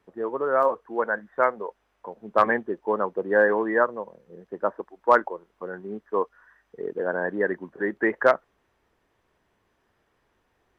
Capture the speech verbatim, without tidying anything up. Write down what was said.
Santiago Colorado estuvo analizando conjuntamente con autoridades de gobierno, en este caso puntual con, con el ministro eh, de Ganadería, Agricultura y Pesca,